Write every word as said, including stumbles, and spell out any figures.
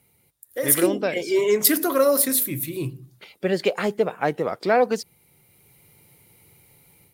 Es Mi pregunta que, es... En cierto grado sí es fifí. Pero es que ahí te va, ahí te va. Claro que es...